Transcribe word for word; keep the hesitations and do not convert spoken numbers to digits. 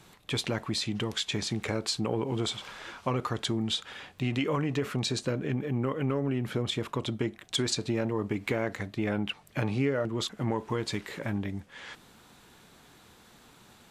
just like we see dogs chasing cats and all, all those other cartoons. The the only difference is that in, in normally in films you have got a big twist at the end or a big gag at the end, and here it was a more poetic ending.